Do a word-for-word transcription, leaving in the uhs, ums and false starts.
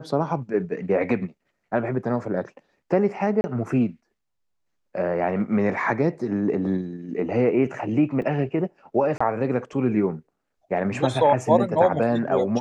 بصراحه ب- ب- بيعجبني. انا بحب التنوع في الاكل. تالت حاجه مفيد. آه يعني من الحاجات ال- ال- اللي هي ايه تخليك من الاخر كده واقف على رجلك طول اليوم. يعني مش بص، مثلا هو حاسس ان حوار انت ان هو تعبان مفيد او